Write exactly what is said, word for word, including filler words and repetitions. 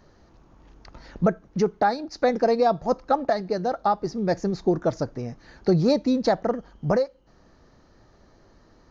But जो time spend करेंगे आप बहुत कम टाइम के अंदर आप इसमें मैक्सिमम स्कोर कर सकते हैं। तो ये तीन चैप्टर बड़े